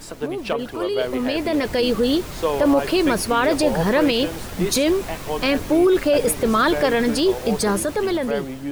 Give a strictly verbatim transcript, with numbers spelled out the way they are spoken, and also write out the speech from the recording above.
उमेद न कई हुई त मूंखे मसवाड़ जे घर में जिम ऐं पूल खे इस्तेमाल करण जी इजाज़त मिलंदी।